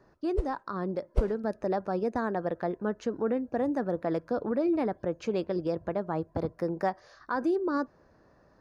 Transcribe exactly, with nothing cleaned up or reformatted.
இந்த ஆண்டு குடும்பத்தில் வயதானவர்கள் மற்றும் உடன் பிறந்தவர்களுக்கு உடல்நல பிரச்சனைகள் ஏற்பட வாய்ப்பு இருக்குங்க. அதே மாதிரி